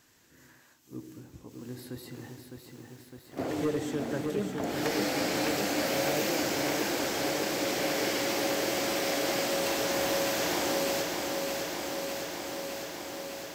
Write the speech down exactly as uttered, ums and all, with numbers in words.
Вы попылесосили, сосили, сосили. Теперь еще таким.